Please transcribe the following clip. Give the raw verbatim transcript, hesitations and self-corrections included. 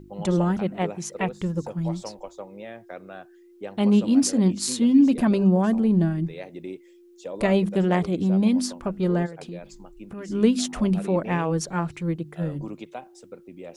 delighted at this act of the Queen's. And the incident, soon becoming widely known, gave the latter immense popularity for at least twenty-four hours after it occurred.